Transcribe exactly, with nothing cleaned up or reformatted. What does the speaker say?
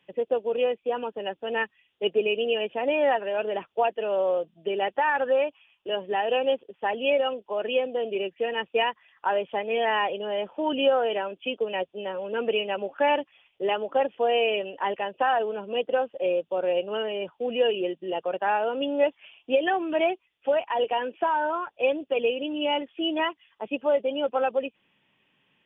Esto ocurrió, decíamos, en la zona de Pellegrini y Avellaneda, alrededor de las cuatro de la tarde. Los ladrones salieron corriendo en dirección hacia Avellaneda y nueve de julio. Era un chico, una, una, un hombre y una mujer. La mujer fue alcanzada a algunos metros eh, por nueve de julio y el, la Cortada Domínguez, y el hombre fue alcanzado en Pellegrini y Alsina. Allí fue detenido por la policía.